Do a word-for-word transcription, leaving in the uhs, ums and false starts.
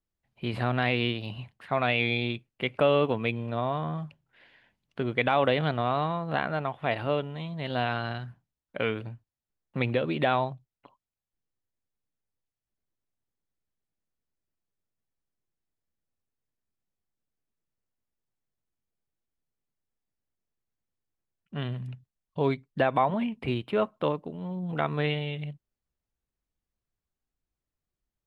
Thì sau này sau này cái cơ của mình nó từ cái đau đấy mà nó giãn ra nó khỏe hơn ấy, nên là ừ mình đỡ bị đau. Ừ. Hồi đá bóng ấy thì trước tôi cũng đam mê.